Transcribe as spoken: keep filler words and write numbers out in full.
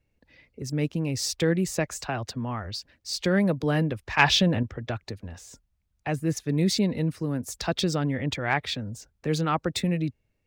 is making a sturdy sextile to Mars, stirring a blend of passion and productiveness. As this Venusian influence touches on your interactions, there's an opportunity